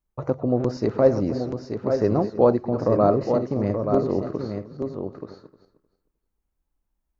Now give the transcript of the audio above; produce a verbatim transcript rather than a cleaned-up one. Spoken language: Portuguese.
importa como você faz isso, você não pode controlar os sentimentos dos outros.